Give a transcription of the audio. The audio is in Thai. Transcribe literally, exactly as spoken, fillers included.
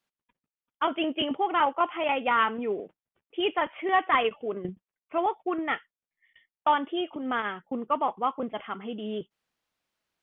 เอาจริงๆพวกเราก็พยายามอยู่ที่จะเชื่อใจคุณเพราะว่าคุณน่ะตอนที่คุณมาคุณก็บอกว่าคุณจะทำให้ดี